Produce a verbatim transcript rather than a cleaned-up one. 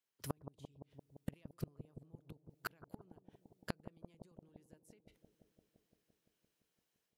Твою мать! Рявкнул я в морду дракона, когда меня дернули за цепь.